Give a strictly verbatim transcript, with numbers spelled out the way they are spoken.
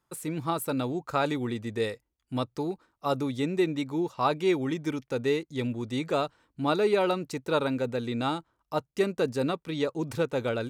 ಸಿಂಹಾಸನವು ಖಾಲಿ ಉಳಿದಿದೆ ಮತ್ತು ಅದು ಎಂದೆಂದಿಗೂ ಹಾಗೇ ಉಳಿದಿರುತ್ತದೆ ಎಂಬುದೀಗ ಮಲಯಾಳಂ ಚಿತ್ರರಂಗದಲ್ಲಿನ ಅತ್ಯಂತ ಜನಪ್ರಿಯ ಉದ್ಧೃತಗಳಲ್